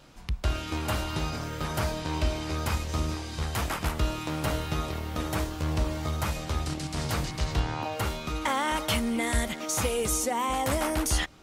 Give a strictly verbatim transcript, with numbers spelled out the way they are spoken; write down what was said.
I cannot stay silent.